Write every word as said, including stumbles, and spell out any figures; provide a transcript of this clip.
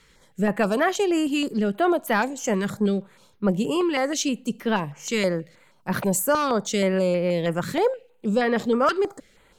והכוונה שלי היא לאותו מצב שאנחנו מגיעים לאיזושהי תקרה של הכנסות, של רווחים, ואנחנו מאוד מת...